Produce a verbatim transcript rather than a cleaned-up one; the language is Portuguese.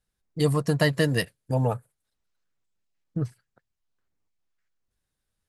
E eu vou tentar entender. Vamos lá.